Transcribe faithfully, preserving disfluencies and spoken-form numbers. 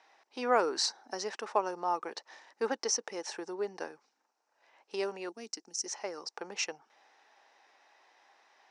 He rose, as if to follow Margaret, who had disappeared through the window. He only awaited Missus Hale's permission.